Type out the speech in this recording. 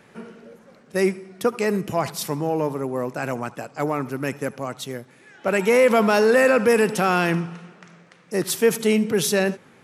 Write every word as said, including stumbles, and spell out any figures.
They took in parts from all over the world. I don't want that. I want them to make their parts here. But I gave them a little bit of time. It's fifteen percent.